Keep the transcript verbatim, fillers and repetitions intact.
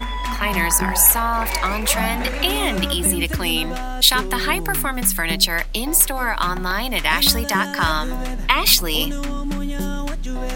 Recliners are soft, on-trend, and easy to clean. Shop the high-performance furniture in-store or online at Ashley dot com. Ashley.